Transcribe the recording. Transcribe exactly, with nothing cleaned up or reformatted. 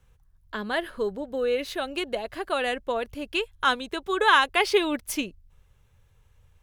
আমার হবু বউয়ের সঙ্গে দেখা করার পর থেকে আমি তো পুরো আকাশে উড়ছি।